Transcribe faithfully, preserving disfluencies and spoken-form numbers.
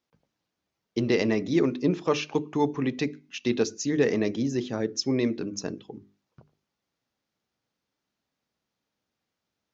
In der Energie- und Infrastrukturpolitik steht das Ziel der Energiesicherheit zunehmend im Zentrum.